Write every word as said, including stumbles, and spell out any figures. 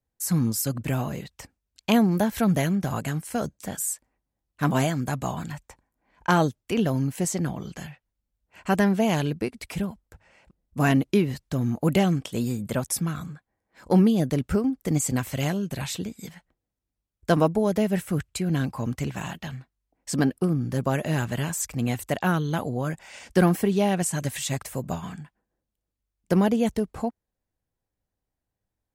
Så hon såg bra ut. Ända från den dag han föddes. Han var enda barnet. Alltid lång för sin ålder. Hade en välbyggd kropp. Var en utomordentlig idrottsman. Och medelpunkten i sina föräldrars liv. De var båda över fyrtio när han kom till världen. Som en underbar överraskning efter alla år då de förgäves hade försökt få barn. De hade gett upp hopp.